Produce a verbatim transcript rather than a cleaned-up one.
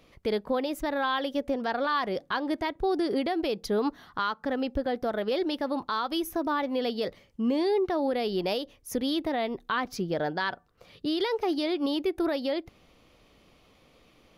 திருக்கோணேஸ்வரர் ஆலயத்தின் வரலாறு அங்கு தற்போது இடம்பெற்றும் ஆக்கிரமிப்புகள் தொடர்பில் மிகவும் ஆவேசமான நிலையில் நீண்ட உரையினை ஸ்ரீதரன் ஆற்றியிருந்தார். இலங்கையில் நீதித்துறையில்